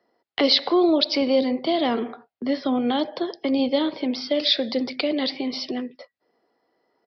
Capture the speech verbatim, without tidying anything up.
Acku ur ttidirent ara di twennaḍt anida timsal cuddent kan ar tineslemt.